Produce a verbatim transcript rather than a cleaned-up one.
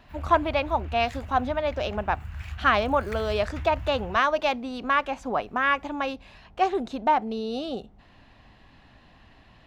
คอนฟิเดนซ์ของแกคือความเชื่อมั่นในตัวเองมันแบบหายไปหมดเลยอะคือแกเก่งมากเว้ยแกดีมากแกสวยมากทำไมแกถึงคิดแบบนี้